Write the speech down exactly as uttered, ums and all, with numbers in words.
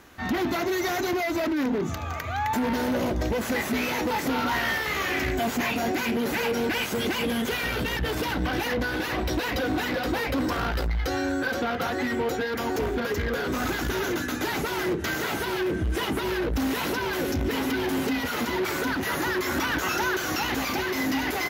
Muito obrigado, meus amigos. Você se apaixona. Tá sabendo você não deixa de levar. Essa daqui você não consegue levar. Já vai, já vai, já vai, já vai, já vai.